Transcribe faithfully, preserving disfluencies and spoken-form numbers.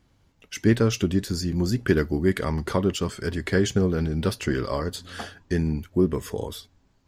Später studierte sie Musikpädagogik am College of Educational and Industrial Arts in Wilberforce.